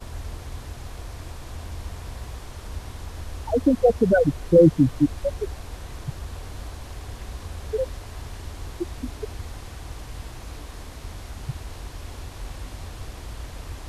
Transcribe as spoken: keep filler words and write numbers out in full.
I think that's about as close as you can get.